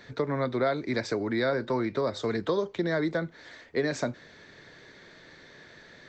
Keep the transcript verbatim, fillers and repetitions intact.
entorno natural y la seguridad de todos y todas, sobre todo quienes habitan en el Santiago.